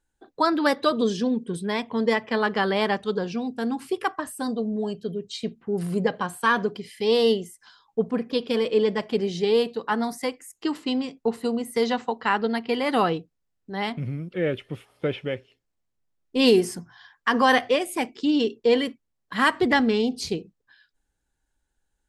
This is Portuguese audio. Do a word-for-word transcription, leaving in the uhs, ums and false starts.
Quando é todos juntos, né? Quando é aquela galera toda junta, não fica passando muito do tipo vida passada, o que fez, o porquê que ele, ele é daquele jeito, a não ser que o filme, o filme seja focado naquele herói, né? Uhum. É, tipo flashback. Isso. Agora, esse aqui, ele rapidamente